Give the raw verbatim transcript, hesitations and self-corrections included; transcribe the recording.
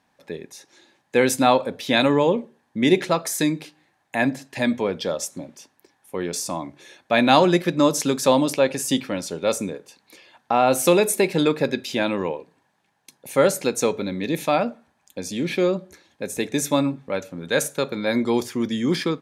update. There is now a piano roll, MIDI clock sync, and tempo adjustment for your song. By now, Liquid Notes looks almost like a sequencer, doesn't it? Uh, so let's take a look at the piano roll. First, let's open a MIDI file, as usual. Let's take this one right from the desktop and then go through the usual